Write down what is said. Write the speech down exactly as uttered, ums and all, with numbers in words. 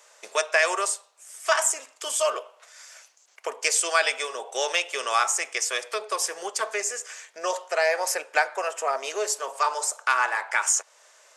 cincuenta euros fácil tú solo. Porque súmale que uno come, que uno hace, que eso, esto. Entonces muchas veces nos traemos el plan con nuestros amigos y nos vamos a la casa.